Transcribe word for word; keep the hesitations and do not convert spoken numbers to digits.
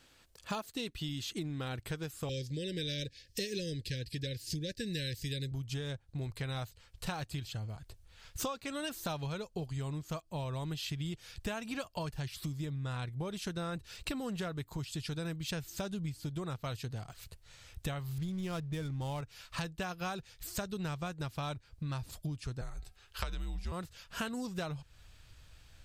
هفته پیش این مرکز سازمان ملل اعلام کرد که در صورت نرسیدن بودجه ممکن است تعطیل شود. ساکنان سواحل اقیانوس آرام شری درگیر آتش سوزی مرگباری شدند که منجر به کشته شدن بیش از صد و بیست و دو نفر شده است. در وینیا دل مار حداقل صد و نود نفر مفقود شدند. خدمه اورژانس هنوز در